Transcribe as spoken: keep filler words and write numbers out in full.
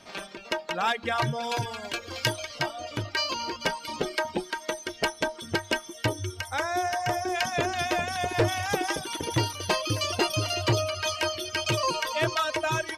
लाग्या मोह ए मातारी